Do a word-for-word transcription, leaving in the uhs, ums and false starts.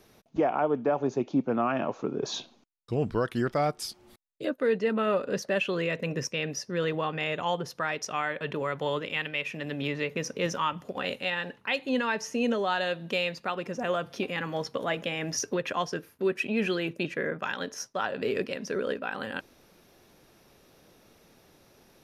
Yeah, I would definitely say keep an eye out for this. Cool. Brooke, your thoughts? Yeah, for a demo especially, I think this game's really well made. All the sprites are adorable. The animation and the music is, is on point. And I, you know, I've seen a lot of games, probably because I love cute animals, but like games which also, which usually feature violence. A lot of video games are really violent.